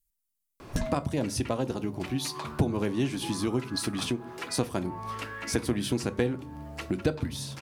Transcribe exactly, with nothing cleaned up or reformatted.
Pas prêt à me séparer de Radio Campus, pour me réveiller, je suis heureux qu'une solution s'offre à nous. Cette solution s'appelle le D A B plus.